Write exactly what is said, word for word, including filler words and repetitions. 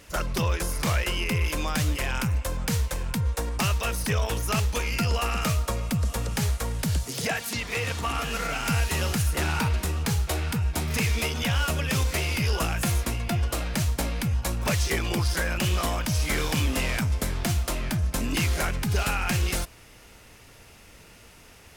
а той своей маня обо всем забыла. Я тебе понравился, ты в меня влюбилась. Почему же ночью мне никогда